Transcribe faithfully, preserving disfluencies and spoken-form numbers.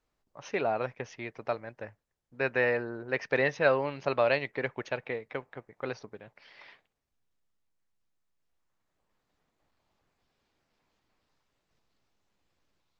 Sí, la verdad es que sí, totalmente. Desde el- la experiencia de un salvadoreño, quiero escuchar qué, qué- qué- cuál es tu opinión.